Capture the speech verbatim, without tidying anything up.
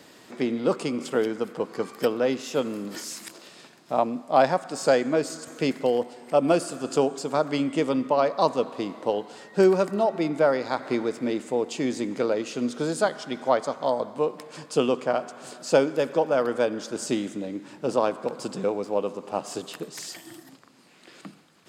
Been looking through the book of Galatians. Um, I have to say, most people, uh, most of the talks have been given by other people who have not been very happy with me for choosing Galatians, because it's actually quite a hard book to look at. So they've got their revenge this evening, as I've got to deal with one of the passages.